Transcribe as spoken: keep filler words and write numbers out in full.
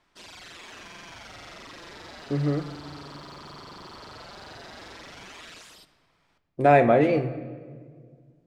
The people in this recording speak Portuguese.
Uhum. Não, imagino.